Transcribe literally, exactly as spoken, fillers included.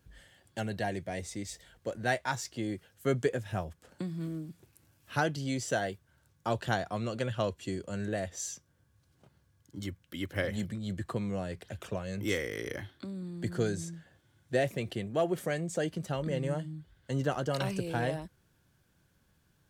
on a daily basis, but they ask you for a bit of help. Mm-hmm. How do you say, okay, I'm not going to help you unless you you pay you you become like a client? Yeah, yeah, yeah. Mm. Because they're thinking, well, we're friends, so you can tell me mm. anyway, and you don't I don't have I to pay. You.